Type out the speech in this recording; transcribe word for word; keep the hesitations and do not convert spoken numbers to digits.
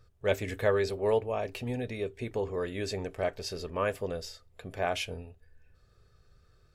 Refuge Recovery is a worldwide community of people who are using the practices of mindfulness, compassion,